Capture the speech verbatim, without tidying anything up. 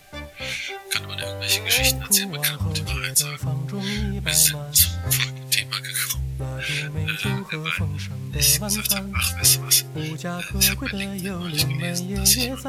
kann man irgendwelche Geschichten erzählen, man kann auch die Wahrheit sagen. Wir sind zum folgenden Thema gekommen, äh, weil ich gesagt habe, ach, weißt du was, ich habe bei LinkedIn neulich gelesen, dass ich